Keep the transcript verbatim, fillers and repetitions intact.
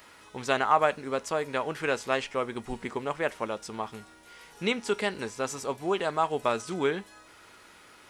um seine Arbeiten überzeugender und für das leichtgläubige Publikum noch wertvoller zu machen. Nehmt zur Kenntnis, dass es, obwohl der Marobasul